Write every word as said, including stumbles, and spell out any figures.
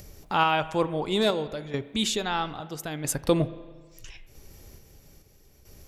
a formou e-mailov, takže píšte nám a dostaneme sa k tomu.